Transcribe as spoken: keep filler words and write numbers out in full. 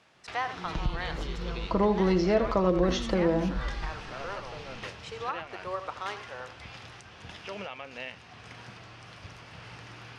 Круглый зеркало Bosch тэ вэ. 조금 남았네.